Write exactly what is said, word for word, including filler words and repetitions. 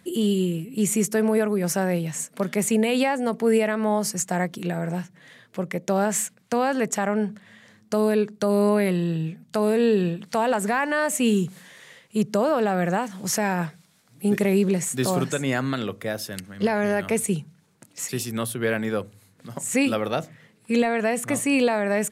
y, y sí estoy muy orgullosa de ellas, porque sin ellas no pudiéramos estar aquí, la verdad, porque todas, todas le echaron todo el, todo el, todo el, todas las ganas y, y todo, la verdad. O sea, increíbles. Disfrutan todas. Y aman lo que hacen. La verdad que sí. Sí, si sí, no se hubieran ido. No, sí. La verdad. Y la verdad es que no. sí, la verdad es